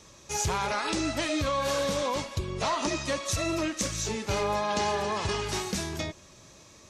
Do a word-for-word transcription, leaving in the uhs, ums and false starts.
사랑해요. 다 함께 춤을 춥시다.